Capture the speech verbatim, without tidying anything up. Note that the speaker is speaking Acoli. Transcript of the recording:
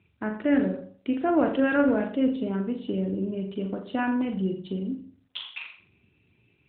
Atelo, ti ka watwero wa ti ceng abicel inge tyeko cam me dyeceng?